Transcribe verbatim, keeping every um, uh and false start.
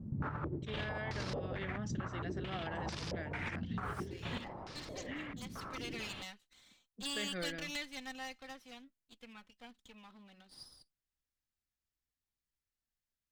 Claro, y vamos a hacer así la salvadora de su cumpleaños. Sí, la superheroína. Te Y con juro. relación a la decoración y temática, ¿qué más o menos